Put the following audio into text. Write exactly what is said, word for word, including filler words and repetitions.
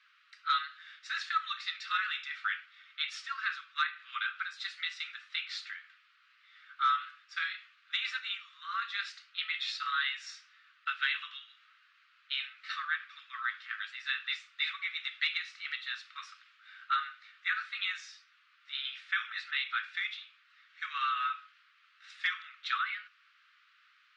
Um, so this film looks entirely different. It still has a white border, but it's just missing the thick strip. Um, so these are the largest image size available in current Polaroid cameras. These, are, these, these will give you the biggest images possible. Um, the other thing is, the film is made by Fuji, who are film giants.